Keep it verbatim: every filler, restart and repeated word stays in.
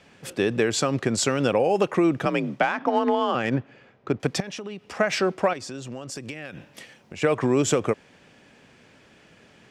There's some concern that all the crude coming back online could potentially pressure prices once again. Michelle Caruso.